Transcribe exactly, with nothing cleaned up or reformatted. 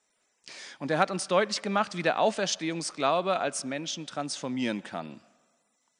Und er hat uns deutlich gemacht, wie der Auferstehungsglaube als Menschen transformieren kann.